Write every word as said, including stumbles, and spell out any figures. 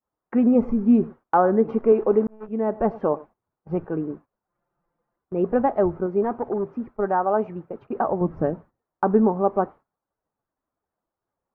Klidně si jdi, ale nečekej ode mě jediné peso, řekl jí. Nejprve Eufrozina po ulicích prodávala žvíkačky a ovoce, aby mohla platit.